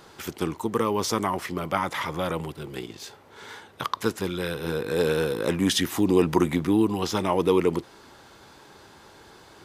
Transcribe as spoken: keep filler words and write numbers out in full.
الفتنة الكبرى وصنعوا فيما بعد حضارة متميزة. اقتتل اليوسفون والبرجبيون وصنعوا دولة متميزة.